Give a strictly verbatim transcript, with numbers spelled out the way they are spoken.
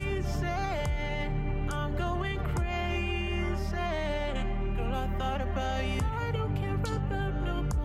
I'm going crazy. Girl, I thought about you.